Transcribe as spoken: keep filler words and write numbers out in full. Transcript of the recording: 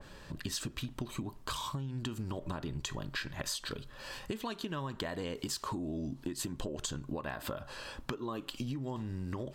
is for people who are kind of not that into ancient history. If, like, you know, I get it, it's cool, it's important, whatever, but, like, you are not